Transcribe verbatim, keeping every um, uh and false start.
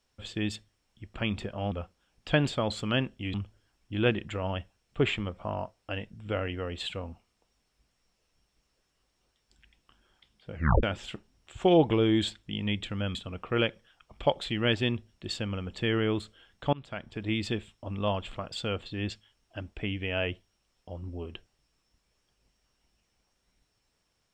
you paint it on the tensile cement, you, you let it dry, push them apart, and it's very, very strong. So here's our th four glues that you need to remember on acrylic: epoxy resin, dissimilar materials, contact adhesive on large flat surfaces, and P V A on wood.